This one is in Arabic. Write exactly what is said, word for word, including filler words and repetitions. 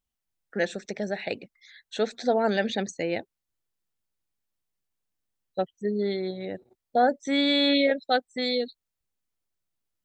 كده شُفت كذا حاجة، شُفت طبعًا لام شمسية. خطير، خطير، خطير.